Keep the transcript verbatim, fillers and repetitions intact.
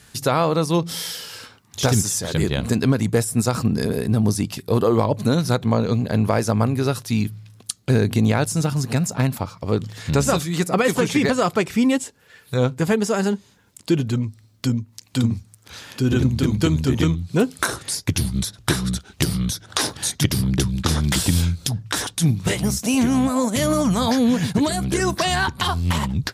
da oder so. Das stimmt, ist ja, stimmt, die, ja. sind immer die besten Sachen in der Musik. Oder überhaupt, ne? Das hat mal irgendein weiser Mann gesagt, die äh, genialsten Sachen sind ganz einfach. Aber das ist natürlich jetzt aber ist bei Queen, pass auf, bei Queen jetzt, ja. da fällt mir so eins an. Düm, düm, düm, düm. Düm, düm, düm, düm, düm, ne?